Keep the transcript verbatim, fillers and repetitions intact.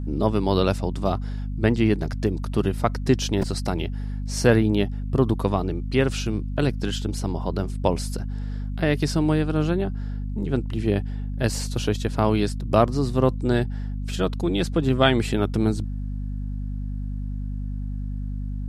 nowy model F V dwa będzie jednak tym, który faktycznie zostanie seryjnie produkowanym pierwszym elektrycznym samochodem w Polsce. A jakie są moje wrażenia? Niewątpliwie S sto sześć V jest bardzo zwrotny. W środku nie spodziewajmy się natomiast